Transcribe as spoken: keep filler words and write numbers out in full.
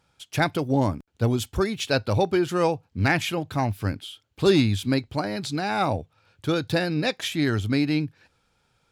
Chapter one, that was preached at the Hope Israel National Conference. Please make plans now to attend next year's meeting.